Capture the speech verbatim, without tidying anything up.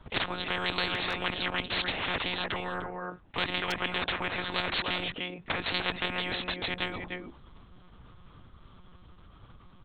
It was very late when he reached Hattie's door, but he opened it with his latchkey, as he had been used to do.